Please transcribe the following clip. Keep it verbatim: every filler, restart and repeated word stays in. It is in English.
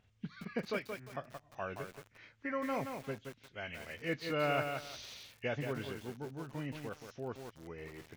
It's like, like are, are they? We don't know. But, but anyway, it's uh, yeah. I think what is it? We're, we're going into our fourth wave.